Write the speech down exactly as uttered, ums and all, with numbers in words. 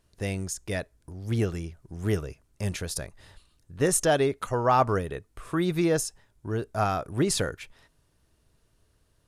things get really, really interesting. This study corroborated previous re- uh, research